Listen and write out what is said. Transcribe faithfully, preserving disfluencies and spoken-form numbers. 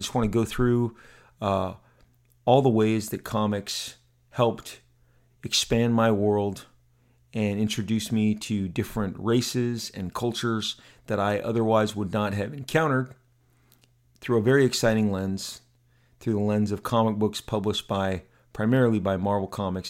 just want to go through uh, all the ways that comics helped expand my world and introduce me to different races and cultures that I otherwise would not have encountered through a very exciting lens, through the lens of comic books published by primarily by Marvel Comics